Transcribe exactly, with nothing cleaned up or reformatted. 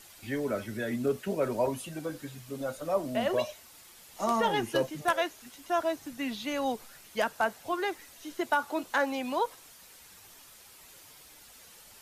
Géo, là, je vais à une autre tour, elle aura aussi le level que j'ai donné à Sana ou eh pas oui. Si, ah, ça reste, ça... si, ça reste, si ça reste des Géos, il n'y a pas de problème. Si c'est par contre un Nemo,